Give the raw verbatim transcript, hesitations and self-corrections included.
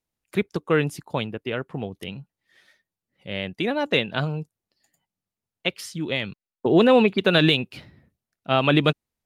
cryptocurrency coin that they are promoting. And tingnan natin ang X U M. Una mo makita na link, uh, maliban